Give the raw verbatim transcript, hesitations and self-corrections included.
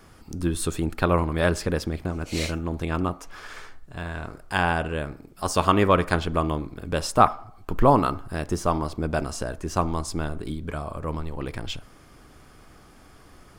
du så fint kallar honom, jag älskar det smeknamnet mer än någonting annat, är, alltså han har ju varit kanske bland de bästa på planen, tillsammans med Benazer, tillsammans med Ibra och Romagnoli kanske.